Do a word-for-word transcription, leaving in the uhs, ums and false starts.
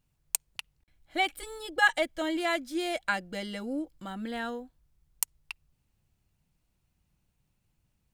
Ɣletinyigba etɔ̃lia dzie agbe le wu mamlɛawo.